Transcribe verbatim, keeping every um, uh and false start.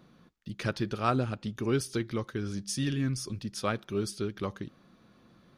Die Kathedrale hat die größte Glocke Siziliens und die zweitgrößte Glocke.